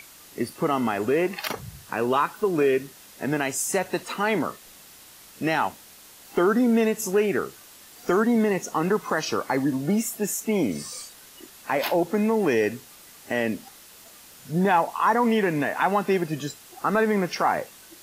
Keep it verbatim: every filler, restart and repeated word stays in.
is put on my lid. I lock the lid, and then I set the timer. Now, thirty minutes later, thirty minutes under pressure, I release the steam. I open the lid, and now I don't need a knife. I want David to just, I'm not even going to try it.